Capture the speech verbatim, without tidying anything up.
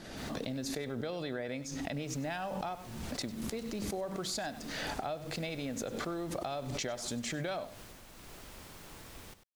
in his favorability ratings, and he's now up to fifty-four percent of Canadians approve of Justin Trudeau.